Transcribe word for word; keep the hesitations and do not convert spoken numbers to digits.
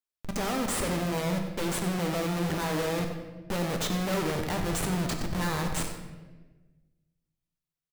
Dull sitting there, facing the lonely highway, down which no one ever seemed to pass.